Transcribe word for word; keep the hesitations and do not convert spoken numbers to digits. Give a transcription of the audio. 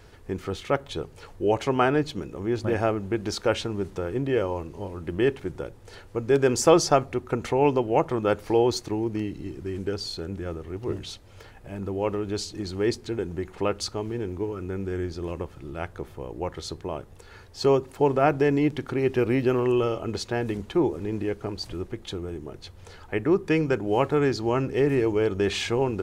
infrastructure, water management. Obviously, right. they have a big discussion with uh, India on, or debate with that. But they themselves have to control the water that flows through the, the Indus and the other rivers. Mm. And the water just is wasted and big floods come in and go, and then there is a lot of lack of uh, water supply. So for that, they need to create a regional uh, understanding too, and India comes to the picture very much. I do think that water is one area where they've shown